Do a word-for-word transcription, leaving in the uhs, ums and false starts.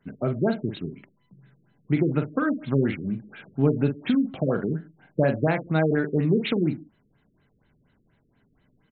of Justice League. Because the first version was the two-parter that Zack Snyder initially